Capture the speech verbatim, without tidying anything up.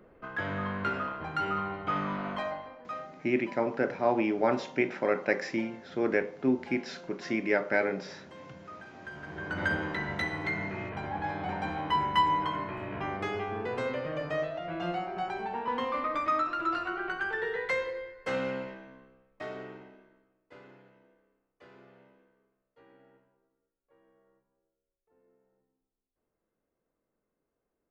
He recounted how he once paid for a taxi so that two kids could see their parents.